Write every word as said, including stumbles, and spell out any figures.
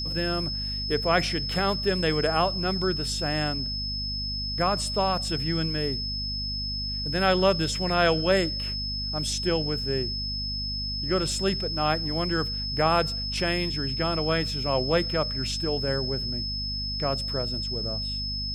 of them. If I should count them, they would outnumber the sand. God's thoughts of you and me. And then I love this. When I awake, I'm still with thee. You go to sleep at night and you wonder if God's changed or he's gone away. He says, I'll wake up, you're still there with me. God's presence with us.